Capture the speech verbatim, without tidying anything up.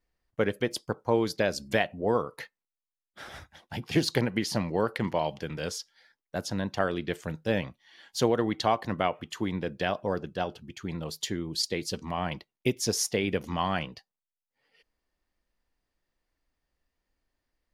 But if it's proposed as vet work, like there's going to be some work involved in this, that's an entirely different thing. So what are we talking about between the del or the delta between those two states of mind? It's a state of mind.